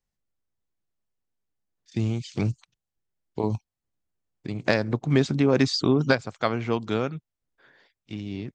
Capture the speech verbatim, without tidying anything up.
Sim, sim. Pô, sim. É, no começo ali eu era surdo, né? Só ficava jogando.